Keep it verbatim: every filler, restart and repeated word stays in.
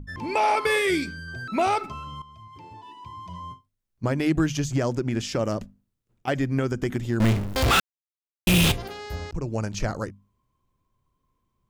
Mommy! Mom! My neighbors just yelled at me to shut up. I didn't know that they could hear me. Put a one in chat right.